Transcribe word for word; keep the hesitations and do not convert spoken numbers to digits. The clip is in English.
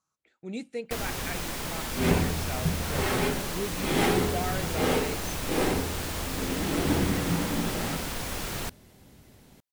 When you think about how you motivate yourself, would you use bars on